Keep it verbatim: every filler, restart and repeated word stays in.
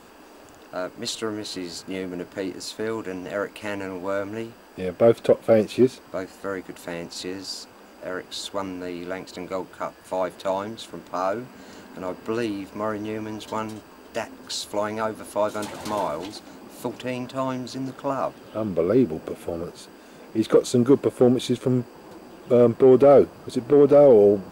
Uh, Mister and Missus Newman of Petersfield and Eric Cannon of Wormley. Yeah, both top fanciers. Both very good fanciers. Eric's won the Langston Gold Cup five times from Poe, and I believe Murray Newman's won Dax flying over five hundred miles fourteen times in the club. Unbelievable performance. He's got some good performances from um, Bordeaux. Was it Bordeaux or